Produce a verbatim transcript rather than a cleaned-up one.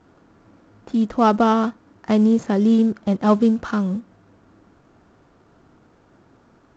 Tee Tua Ba, Aini Salim and Alvin Pang.